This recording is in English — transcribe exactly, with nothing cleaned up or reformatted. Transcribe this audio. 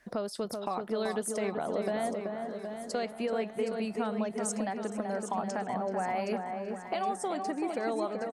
post what's popular to stay relevant. So I feel like they've become like disconnected from their content in a way. And also, like, to be fair, a lot of their